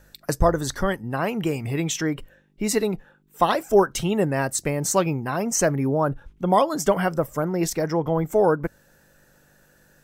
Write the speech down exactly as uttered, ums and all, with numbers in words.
As part of his current nine-game hitting streak, he's hitting five fourteen in that span, slugging nine seventy-one. The Marlins don't have the friendliest schedule going forward, but